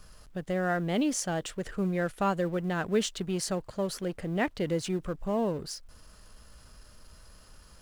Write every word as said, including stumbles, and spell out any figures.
But there are many such with whom your father would not wish to be so closely connected as you propose."